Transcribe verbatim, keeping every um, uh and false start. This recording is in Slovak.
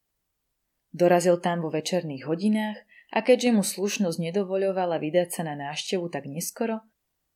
Dorazil tam vo večerných hodinách a keďže mu slušnosť nedovoľovala vydať sa na návštevu tak neskoro,